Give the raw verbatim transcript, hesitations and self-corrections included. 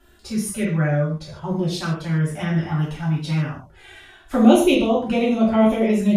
to Skid Row, to homeless shelters, and the L A County Jail. For most people, getting to MacArthur is an